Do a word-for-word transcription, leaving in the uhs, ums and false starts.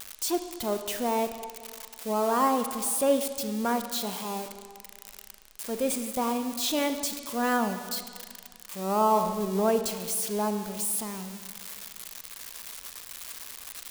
Tiptoe tread, while I for safety march ahead. For this is that enchanted ground, where all who loiter slumber sound.